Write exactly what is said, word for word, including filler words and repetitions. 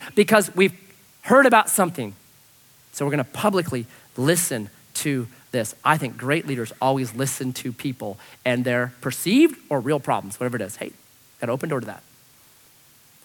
because we've heard about something. So we're gonna publicly listen to this. I think great leaders always listen to people and their perceived or real problems, whatever it is. Hey, got an open door to that.